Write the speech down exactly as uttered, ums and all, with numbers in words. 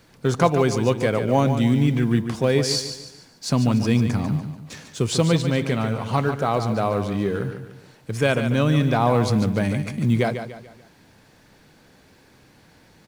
There's a couple ways to look at it. One, do you need to replace someone's income? So if somebody's making one hundred thousand dollars a year, if they had a million dollars in the bank and you got